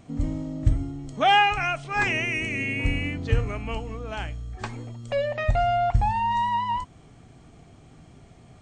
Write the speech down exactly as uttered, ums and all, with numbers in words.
Well, I slave till the morning light.